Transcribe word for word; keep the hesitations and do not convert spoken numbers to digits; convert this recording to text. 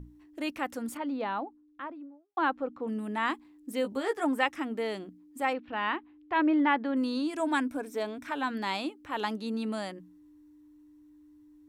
रैखाथुमसालियाव आरिमु मुवाफोरखौ नुना जोबोद रंजाखांदों, जायफ्रा तामिलनाडुनि रमानफोरजों खालामनाय फालांगिनिमोन।